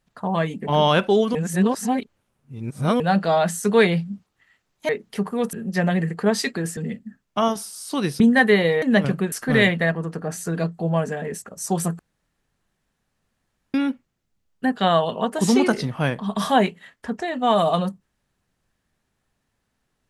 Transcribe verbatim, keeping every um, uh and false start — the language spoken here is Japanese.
可愛い曲。ああ、やっぱ王道。ゼノサイ、えななんか、すごい、曲をじゃなくてクラシックですよね。あ、そうです。みんなで変なはい。曲作はい。れみたいなこととかする学校もあるじゃないですか。創作。うん。なんか、私、子供たちに、はい。は、はい。例えば、あの、